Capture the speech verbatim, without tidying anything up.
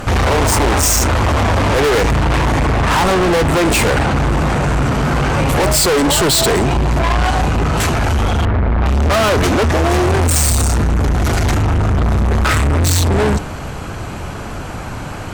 all since. Anyway, Halloween Adventure. What's so interesting? Oh, look at this! Christmas